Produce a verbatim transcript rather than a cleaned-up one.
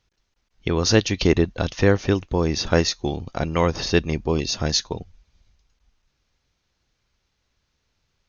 He was educated at Fairfield Boys High School and North Sydney Boys High School.